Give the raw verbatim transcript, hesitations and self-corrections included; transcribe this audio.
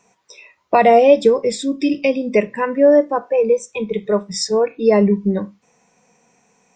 Para ello es útil el intercambio de papeles entre profesor y alumno.